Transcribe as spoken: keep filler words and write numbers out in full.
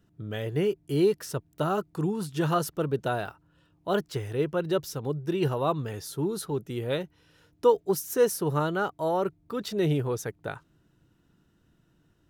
मैंने एक सप्ताह क्रूज़ जहाज़ पर बिताया और चेहरे पर जब समुद्री हवा महसूस होती है तो उससे सुहाना और कुछ नहीं हो सकता।